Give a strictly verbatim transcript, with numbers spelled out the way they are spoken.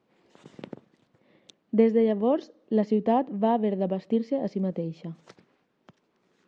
Des de llavors, la ciutat va haver d'abastir-se a si mateixa.